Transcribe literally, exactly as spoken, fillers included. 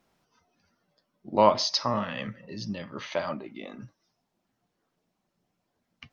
Lost time is never found again.